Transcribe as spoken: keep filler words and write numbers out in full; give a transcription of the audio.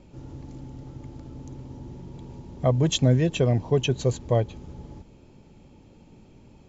Обычно вечером хочется спать.